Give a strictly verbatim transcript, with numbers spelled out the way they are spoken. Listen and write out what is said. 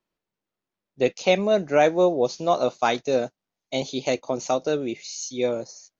The camel driver was not a fighter, and he had consulted with Sears.